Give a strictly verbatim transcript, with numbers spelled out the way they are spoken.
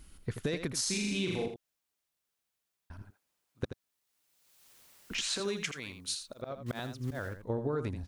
If they could see evil, silly dreams about man's merit or worthiness.